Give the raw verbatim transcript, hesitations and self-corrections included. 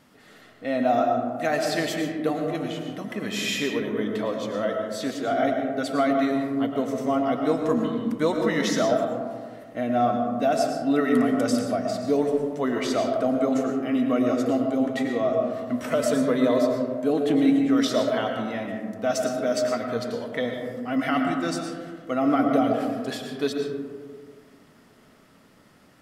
And uh, guys, seriously, don't give a don't give a shit what anybody tells you, right? Seriously, I, that's what I do. I build for fun. I build for me. Build for yourself, and um, that's literally my best advice. Build for yourself. Don't build for anybody else. Don't build to uh, impress anybody else. Build to make yourself happy, and that's the best kind of pistol. Okay, I'm happy with this, but I'm not done. This this.